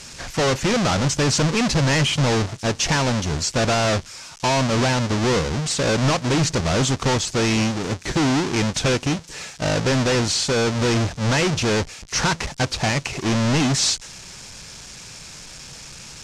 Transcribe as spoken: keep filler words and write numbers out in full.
For a few moments, there's some international uh, challenges that are on around the world, uh, not least of those, of course, the coup in Turkey. Uh, then there's uh, the major truck attack in Nice.